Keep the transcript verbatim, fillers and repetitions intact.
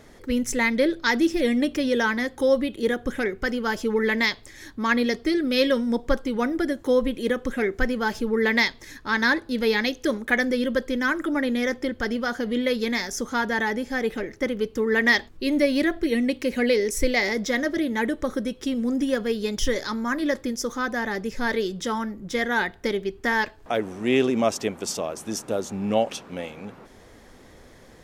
குயின்ஸ்லாந்தில் அதிக எண்ணிக்கையிலான கோவிட் இறப்புகள் பதிவாகியுள்ளன. மாநிலத்தில் மேலும் முப்பத்தி ஒன்பது கோவிட் இறப்புகள் பதிவாகியுள்ளன. ஆனால் இவை அனைத்தும் கடந்த இருபத்தி நான்கு மணி நேரத்தில் பதிவாகவில்லை என சுகாதார அதிகாரிகள் தெரிவித்துள்ளனர். இந்த இறப்பு எண்ணிக்கைகளில் சில ஜனவரி நடுப்பகுதிக்கு முந்தியவை என்று அம்மாநிலத்தின் சுகாதார அதிகாரி ஜான் ஜெரார்ட் தெரிவித்தார். I really must emphasize this does not mean